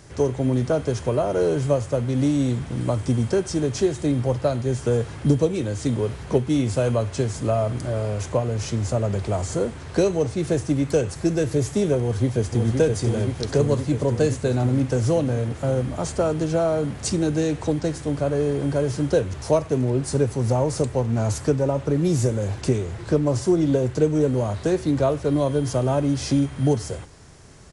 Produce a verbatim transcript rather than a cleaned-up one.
O comunitate școlară își va stabili activitățile. Ce este important este, după mine, sigur, copiii să aibă acces la uh, școală și în sala de clasă, că vor fi festivități, cât de festive vor fi festivitățile, vor fi festive, că vor fi proteste în anumite zone. Uh, asta deja ține de contextul în care, în care suntem. Foarte mulți refuzau să pornească de la premizele cheie, că măsurile trebuie luate, fiindcă altfel nu avem salarii și burse.